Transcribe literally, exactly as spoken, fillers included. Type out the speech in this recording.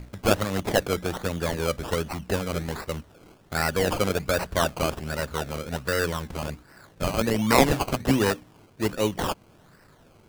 definitely check out this Film Jungle episode. You don't want to miss them. Uh, they are some of the best podcasting that I've heard in a very long time. Uh, and they managed to do it without